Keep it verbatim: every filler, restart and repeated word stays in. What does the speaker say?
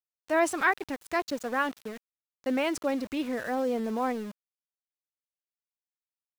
There are some architect sketches around here. The man's going to be here early in the morning."